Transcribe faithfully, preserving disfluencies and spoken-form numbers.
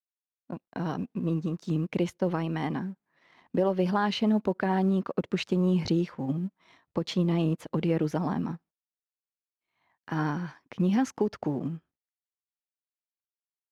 míním tím Kristova jména, bylo vyhlášeno pokání k odpuštění hříchů, počínajíc od Jeruzaléma. A kniha Skutků